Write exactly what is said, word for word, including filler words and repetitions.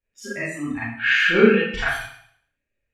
zu essen und einen schönen Tag.